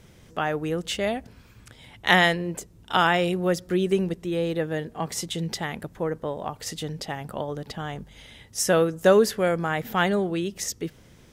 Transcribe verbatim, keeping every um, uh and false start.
by a wheelchair. And I was breathing with the aid of an oxygen tank, a portable oxygen tank all the time. So those were my final weeks before